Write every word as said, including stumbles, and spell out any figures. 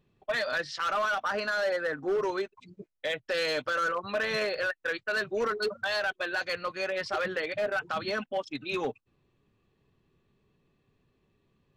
Pues shout-out a la página de, del Guru, ¿viste? Este, pero el hombre, en la entrevista del Guru, él dijo, era verdad que él no quiere saber de guerra, está bien positivo.